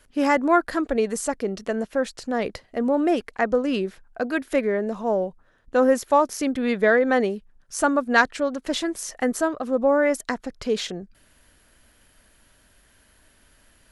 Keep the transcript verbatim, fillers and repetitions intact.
He had more company the second than the first night, and will make, I believe, a good figure in the whole, though his faults seem to be very many, some of natural deficience, and some of laborious affectation.